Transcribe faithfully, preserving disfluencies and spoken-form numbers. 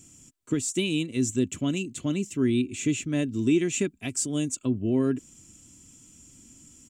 Christine is the twenty twenty-three SHSMD Leadership Excellence Award